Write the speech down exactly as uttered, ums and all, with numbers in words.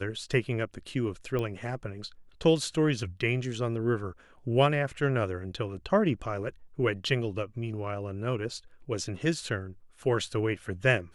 others, taking up the cue of thrilling happenings, told stories of dangers on the river, one after another, until the tardy pilot, who had jingled up meanwhile unnoticed, was in his turn forced to wait for them